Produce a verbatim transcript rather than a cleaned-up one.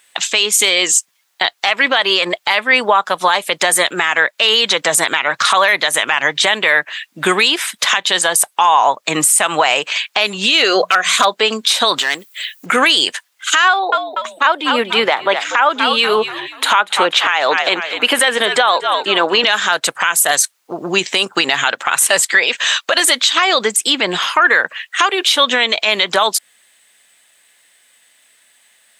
faces everybody in every walk of life. It doesn't matter age. It doesn't matter color. It doesn't matter gender. Grief touches us all in some way. And you are helping children grieve. How how do you do that? Like, how do you talk to a child? And because as an adult, you know, we know how to process, we think we know how to process grief. But as a child, it's even harder. How do children and adults